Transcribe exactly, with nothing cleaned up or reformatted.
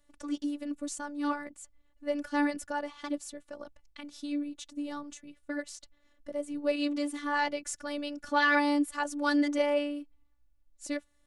even for some yards. Then Clarence got ahead of Sir Philip, and he reached the elm tree first. But as he waved his hat, exclaiming, "Clarence has won the day," Sir